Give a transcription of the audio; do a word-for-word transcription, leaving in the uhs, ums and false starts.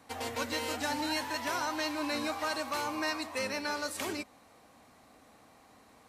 ਉਹ ਜੇ ਤੂੰ ਜਾਨੀ ਤੇ ਜਾ ਮੈਨੂੰ ਨਹੀਂ ਪਰਵਾਹ ਮੈਂ ਵੀ ਤੇਰੇ ਨਾਲ ਸੋਹਣੀ